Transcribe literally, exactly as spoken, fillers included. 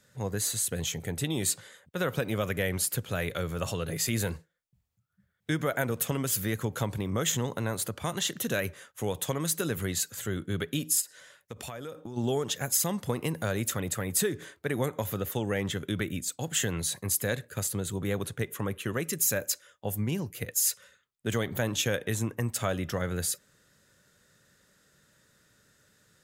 Well, this suspension continues, but there are plenty of other games to play over the holiday season. Uber and autonomous vehicle company Motional announced a partnership today for autonomous deliveries through Uber Eats. The pilot will launch at some point in early twenty twenty-two, but it won't offer the full range of Uber Eats options. Instead, customers will be able to pick from a curated set of meal kits. The joint venture isn't entirely driverless.